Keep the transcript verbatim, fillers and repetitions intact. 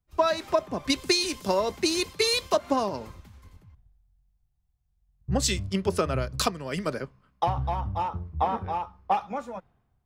パイパパピピーパピピーパパ。もしインポスターなら噛むのは今だよ。ああああああもしもし。